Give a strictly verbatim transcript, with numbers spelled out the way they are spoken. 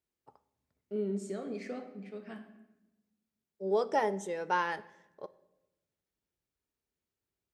嗯，行，你说，你说看。我感觉吧，